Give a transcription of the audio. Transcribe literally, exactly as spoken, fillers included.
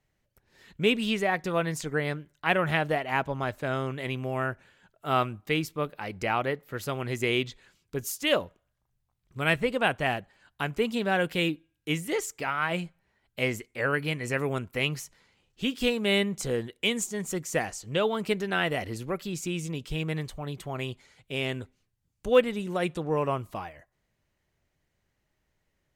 Maybe he's active on Instagram. I don't have that app on my phone anymore. Um, Facebook, I doubt it for someone his age. But still, when I think about that, I'm thinking about, okay, is this guy as arrogant as everyone thinks? He came in to instant success. No one can deny that. His rookie season, he came in in twenty twenty, and boy, did he light the world on fire.